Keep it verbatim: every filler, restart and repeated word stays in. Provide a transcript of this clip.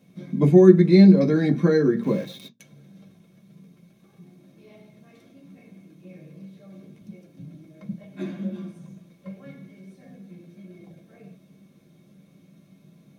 Before we begin, are there any prayer requests?